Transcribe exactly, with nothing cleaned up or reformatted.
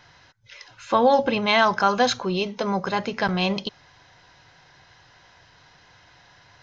Fou el primer alcalde escollit democràticament i